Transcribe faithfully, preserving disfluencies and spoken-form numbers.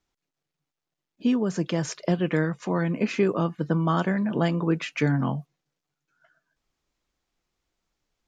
He was a guest editor for an issue of the Modern Language Journal.